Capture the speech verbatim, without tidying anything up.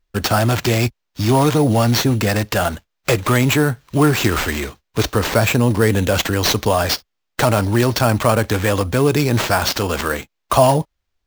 or time of day, you're the ones who get it done. At Grainger, we're here for you with professional-grade industrial supplies. Count on real-time product availability and fast delivery. Call